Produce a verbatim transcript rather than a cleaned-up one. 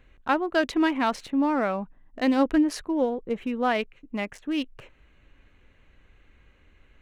I will go to my house tomorrow and open the school, if you like, next week.